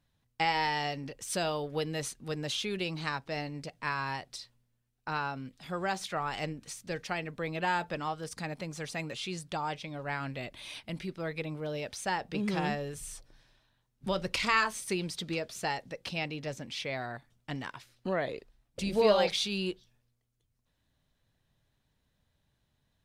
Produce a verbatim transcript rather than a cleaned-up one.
And so when this when the shooting happened at um, her restaurant, and they're trying to bring it up and all this kind of things, they're saying that she's dodging around it, and people are getting really upset because, mm-hmm. well, the cast seems to be upset that Kandi doesn't share enough. Right. Do you well, feel like she?